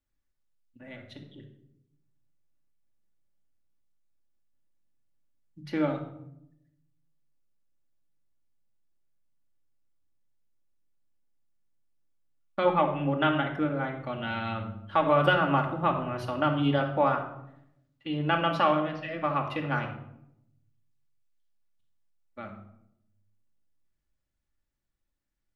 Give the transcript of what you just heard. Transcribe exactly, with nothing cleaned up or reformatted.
Để check it. Chưa. Không, học một năm đại cương rồi anh, còn à, học vào răng hàm mặt cũng học à, sáu năm như y đa khoa, thì 5 năm sau em sẽ vào học chuyên ngành. Vâng.